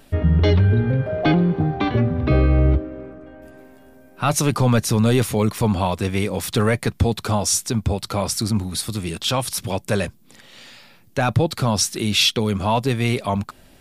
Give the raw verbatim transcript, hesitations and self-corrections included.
Herzlich willkommen zur neuen Folge vom H D W Off the Record Podcast, dem Podcast aus dem Haus der Wirtschaftsbratelle. Der Podcast ist hier im H D W am